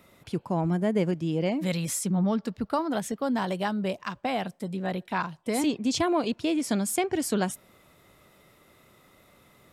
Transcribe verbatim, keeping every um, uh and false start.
più comoda, devo dire. Verissimo, molto più comoda. La seconda ha le gambe aperte, divaricate. Sì, diciamo i piedi sono sempre sulla